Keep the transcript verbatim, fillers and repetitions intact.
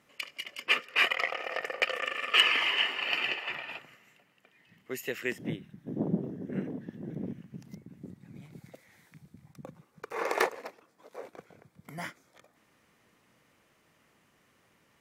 Wo ist der Frisbee? Hm? Na.